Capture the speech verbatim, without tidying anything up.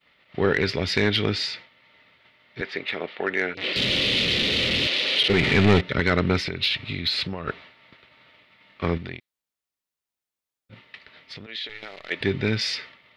Where is Los Angeles? It's in California. Wait, and look, I got a message. You smart. On the. So let me show you how I did this.